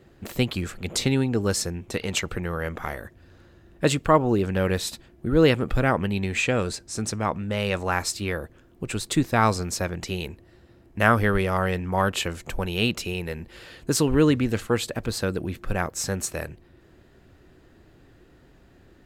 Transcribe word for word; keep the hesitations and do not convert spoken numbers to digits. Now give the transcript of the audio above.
and thank you for continuing to listen to Intrapreneur Empire. As you probably have noticed, we really haven't put out many new shows since about May of last year, which was two thousand seventeen. Now here we are in March of twenty eighteen, and this will really be the first episode that we've put out since then.